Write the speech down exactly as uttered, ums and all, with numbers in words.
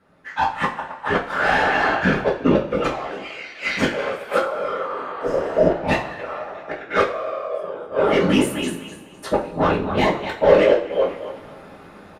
At least twenty-one. Yeah, yeah.